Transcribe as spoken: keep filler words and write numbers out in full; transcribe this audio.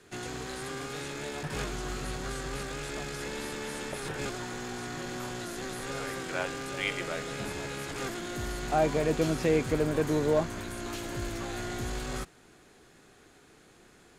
Really bad. I get it. मुझसे एक kilometre दूर हुआ.